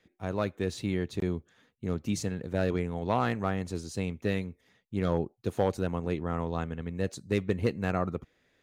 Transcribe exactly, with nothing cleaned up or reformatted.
I like this here too. You know, decent evaluating O-line. Ryan says the same thing. You know, default to them on late round O-linemen. I mean, that's they've been hitting that out of the